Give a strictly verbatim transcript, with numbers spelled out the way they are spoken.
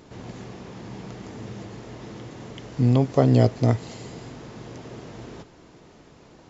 ну понятно